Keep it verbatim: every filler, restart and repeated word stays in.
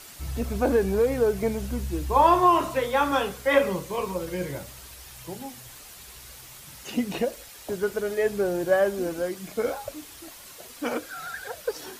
¿Qué te pasa en el oído? Es que no escuches. ¿Cómo se llama el perro sordo de verga? ¿Cómo? Chica, te está troleando Durazno, ¿no?